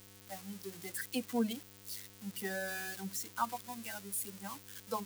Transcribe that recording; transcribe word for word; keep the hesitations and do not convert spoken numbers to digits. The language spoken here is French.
permis de, d'être épaulé. Donc, euh, donc c'est important de garder ces liens dans